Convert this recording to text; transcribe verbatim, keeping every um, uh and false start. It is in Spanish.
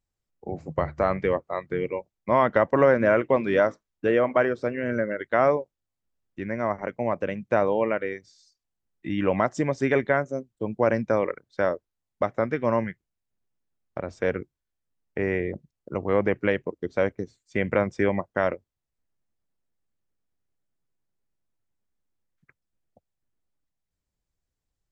Uf, bastante, bastante, bro. No, acá por lo general cuando ya, ya llevan varios años en el mercado, tienden a bajar como a treinta dólares y lo máximo sí que alcanzan son cuarenta dólares. O sea, bastante económico para hacer eh, los juegos de Play porque sabes que siempre han sido más caros.